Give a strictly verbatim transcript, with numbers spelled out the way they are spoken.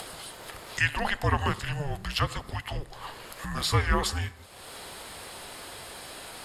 и други параметри има в бюджета, които не са ясни